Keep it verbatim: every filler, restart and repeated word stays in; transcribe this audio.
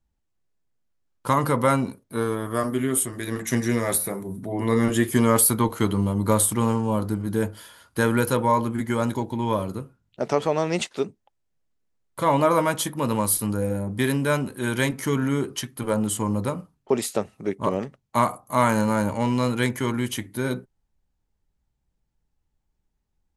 Kanka ben e, ben biliyorsun benim üçüncü üniversitem bu. Bundan önceki üniversitede okuyordum ben. Bir gastronomi vardı, bir de devlete bağlı bir güvenlik okulu vardı. Ya tabii sen ondan ne çıktın? Kanka onlardan ben çıkmadım aslında ya. Birinden e, renk körlüğü çıktı bende sonradan. Polisten büyük A, ihtimalle. a- aynen aynen. Ondan renk körlüğü çıktı.